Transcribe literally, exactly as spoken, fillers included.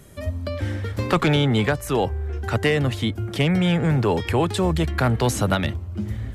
特ににがつを家庭の日県民運動協調月間と定め、